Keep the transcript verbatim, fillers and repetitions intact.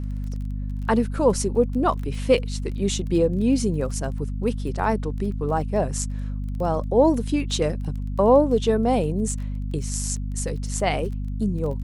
And of course it would not be fit that you should be amusing yourself with wicked idle people like us, while all the future of all the Germains is, so to say, in your